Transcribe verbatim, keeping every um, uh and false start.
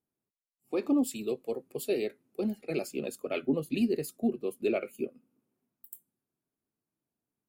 Fue conocido por poseer buenas relaciones con algunos líderes kurdos de la región.